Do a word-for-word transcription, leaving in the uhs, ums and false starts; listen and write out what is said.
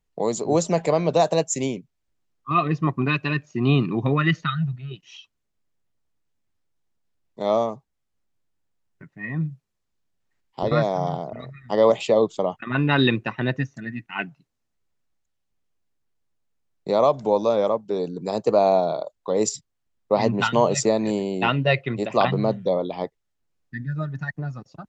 وإز- واسمك كمان مضيع ثلاث سنين. اه اسمك مضيع ثلاث سنين وهو لسه عنده جيش. اه. أنت فاهم. حاجة وبس انا بصراحه حاجة وحشة أوي بصراحة. اتمنى الامتحانات السنه دي تعدي. يا رب والله، يا رب الامتحانات تبقى كويسة. الواحد انت مش ناقص عندك انت يعني عندك يطلع امتحان. بمادة ولا حاجة. الجدول بتاعك نزل صح؟